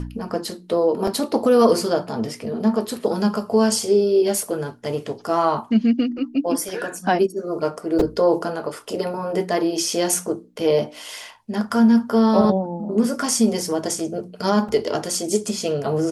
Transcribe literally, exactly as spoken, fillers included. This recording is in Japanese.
なんかちょっと、まあちょっとこれは嘘だったんですけど、なんかちょっとお腹壊しやすくなったりとか、こう生活のはい。リズムが狂うと、かなんか吹き出もんでたりしやすくって、なかなかおー。難しいんです、私がって言って、私自身が難